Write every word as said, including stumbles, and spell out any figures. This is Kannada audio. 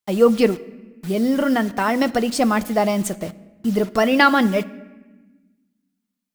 ಅಯೋಗ್ಯರು. ಎಲ್ಲರೂ ನನ್ನ ತಾಳ್ಮೆ ಪರೀಕ್ಷೆ ಮಾಡ್ತಿದ್ದಾರೆ ಅನ್ಸತ್ತೆ. ಇದ್ರ ಪರಿಣಾಮ ನೆಟ್